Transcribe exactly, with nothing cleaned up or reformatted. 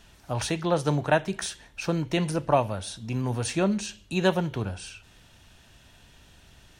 Els segles democràtics són temps de proves, d'innovacions i d'aventures.